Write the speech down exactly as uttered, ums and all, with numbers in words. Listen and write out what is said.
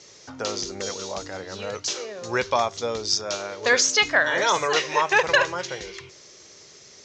those the minute we walk out of here. I'm going to rip off those. Uh, They're stickers. I know. I'm going to rip them off and put them on my fingers.